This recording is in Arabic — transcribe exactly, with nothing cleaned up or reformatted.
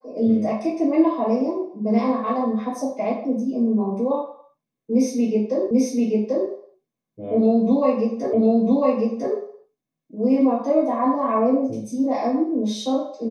اللي مم. اتأكدت منه حاليا بناء على المحادثة بتاعتنا دي إن الموضوع نسبي جدا نسبي جدا، اه. وموضوعي جدا وموضوعي جدا، ومعتمد على عوامل مم. كتيرة قوي، مش شرط